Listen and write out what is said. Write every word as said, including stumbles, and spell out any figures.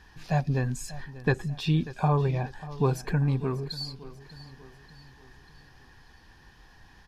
evidence that G. aurea was carnivorous.